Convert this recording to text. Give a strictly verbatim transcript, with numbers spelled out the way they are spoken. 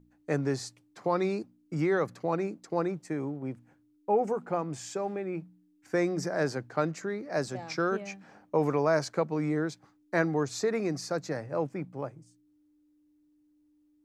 In this twenty year of twenty twenty-two, we've overcome so many things as a country, as a yeah, church, yeah. over the last couple of years, and we're sitting in such a healthy place.